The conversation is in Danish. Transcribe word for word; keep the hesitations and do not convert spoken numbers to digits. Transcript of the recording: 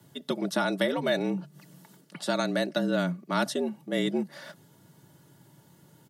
I dokumentaren Valomanden, så er der en mand, der hedder Martin med i den,